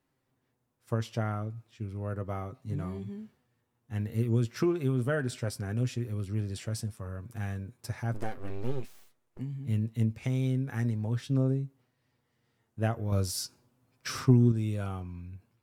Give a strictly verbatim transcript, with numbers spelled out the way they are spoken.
first child. She was worried about, you know, mm-hmm. and it was truly, it was very distressing. I know she, it was really distressing for her. And to have that relief mm-hmm. in, in pain and emotionally, that was truly, um,